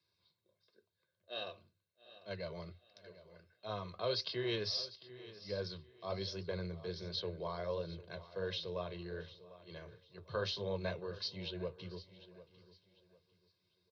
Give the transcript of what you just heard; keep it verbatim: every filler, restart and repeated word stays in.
Lost it. Um, I got one. I got one. Um, I was curious. You guys have obviously been in the business a while, and at first, a lot of your, you know, your personal networks usually what people